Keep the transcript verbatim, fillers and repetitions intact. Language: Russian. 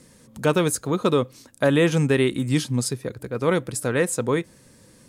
готовится к выходу Legendary Edition Mass Effect, которая представляет собой